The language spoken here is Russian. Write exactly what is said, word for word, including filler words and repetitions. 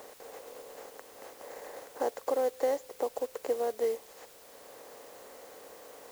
открой тест покупки воды